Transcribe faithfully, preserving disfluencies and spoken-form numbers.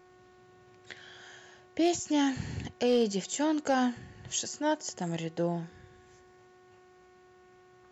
песня эй девчонка в шестнадцатом ряду.